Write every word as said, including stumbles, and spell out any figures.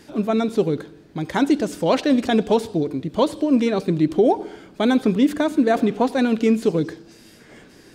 und wandern zurück. Man kann sich das vorstellen wie kleine Postboten. Die Postboten gehen aus dem Depot, wandern zum Briefkasten, werfen die Post ein und gehen zurück.